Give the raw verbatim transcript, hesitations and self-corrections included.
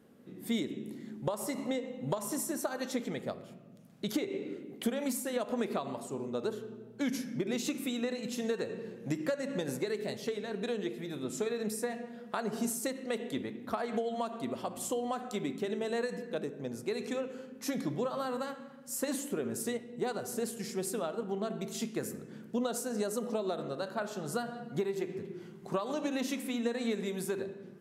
Fiil. Basit mi? Basitse sadece çekim eki alır. iki. Türemişse yapım eki almak zorundadır. üç. Birleşik fiilleri içinde de dikkat etmeniz gereken şeyler bir önceki videoda söyledim size. Hani hissetmek gibi, kaybolmak gibi, hapis olmak gibi kelimelere dikkat etmeniz gerekiyor. Çünkü buralarda ses türemesi ya da ses düşmesi vardır. Bunlar bitişik yazılır. Bunlar siz yazım kurallarında da karşınıza gelecektir. Kurallı birleşik fiillere geldiğimizde de